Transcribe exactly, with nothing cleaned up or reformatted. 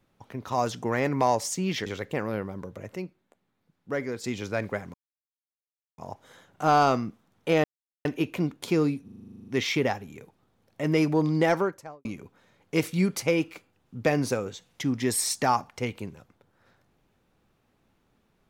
can cause grand mal seizures. I can't really remember, but I think regular seizures, then grand mal. Um, and, and it can kill the shit out of you. And they will never tell you if you take benzos to just stop taking them.